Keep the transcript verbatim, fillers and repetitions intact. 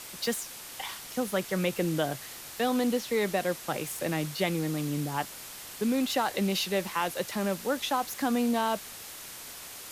it just feels like you're making the film industry a better place, and I genuinely mean that. The Moonshot Initiative has a ton of workshops coming up.